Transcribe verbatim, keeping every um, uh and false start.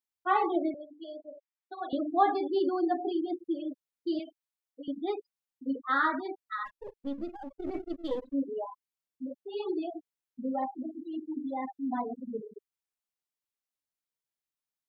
hydrogen in place of sodium. What did we do in the previous case? We did, we added acid. We did acidification reaction. The same way, do acidification reaction by acidity.